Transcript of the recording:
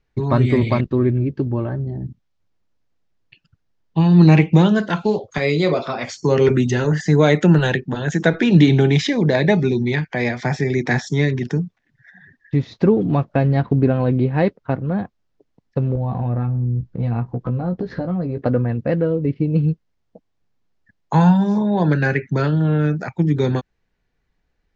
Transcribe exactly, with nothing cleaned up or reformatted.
Oh iya iya. Dipantul-pantulin gitu bolanya. Oh menarik banget. Aku kayaknya bakal explore lebih jauh sih. Wah itu menarik banget sih. Tapi di Indonesia udah ada belum ya kayak fasilitasnya gitu? Justru makanya aku bilang lagi hype karena semua orang yang aku kenal tuh sekarang lagi pada main pedal di sini. Oh menarik banget. Aku juga mau.